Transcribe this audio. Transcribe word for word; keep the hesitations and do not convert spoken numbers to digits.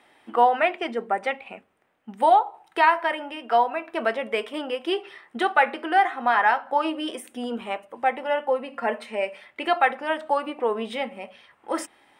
government के जो budget है वो क्या करेंगे, गवर्नमेंट के बजट देखेंगे कि जो पर्टिकुलर हमारा कोई भी स्कीम है, पर्टिकुलर कोई भी खर्च है, ठीक है, पर्टिकुलर कोई भी प्रोविज़न है, उस